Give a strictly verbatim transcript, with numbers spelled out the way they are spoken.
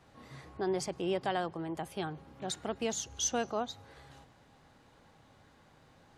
donde se pidió toda la documentación. Los propios suecos